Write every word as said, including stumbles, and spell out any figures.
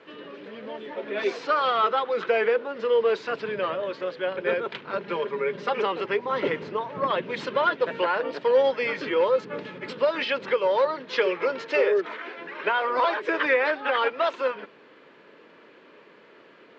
So, that was Dave Edmunds and Almost Saturday Night. Oh, it's nice to be out in the outdoors for a minute. Sometimes I think my head's not right. We've survived the flans for all these years. Explosions galore and children's tears. Now, right to the end, I mustn't...